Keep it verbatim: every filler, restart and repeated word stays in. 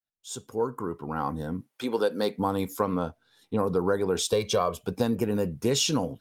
support group around him, people that make money from the, you know, the regular state jobs, but then get an additional